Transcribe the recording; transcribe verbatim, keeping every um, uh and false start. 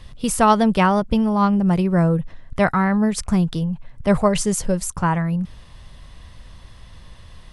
He saw them galloping along the muddy road, their armors clanking, their horses' hoofs clattering.